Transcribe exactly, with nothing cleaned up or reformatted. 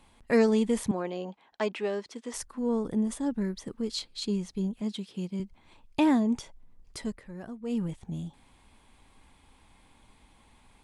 Early this morning, I drove to the school in the suburbs at which she is being educated and took her away with me.